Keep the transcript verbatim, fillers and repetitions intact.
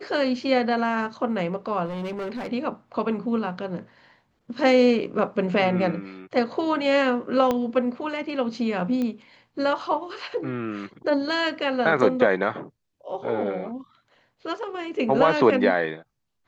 เคยเชียร์ดาราคนไหนมาก่อนเลยในเมืองไทยที่เขาเขาเป็นคู่รักกันอ่ะให้แบบเป็นแฟอืนกันแต่มคู่เนี้ยเราเป็นคู่แรกที่เราเชียร์พี่แล้วเขาก็ อืม ดันเลิกกันอ่ะน่าสนจนแบบใจเนาะโอ้เออโหแล้วทำไมถึงเพราะว่าเลิกกันส่วนใหญ่